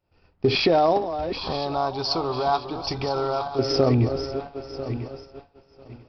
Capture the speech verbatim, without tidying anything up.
the shell, and I just sort of wrapped it together up with some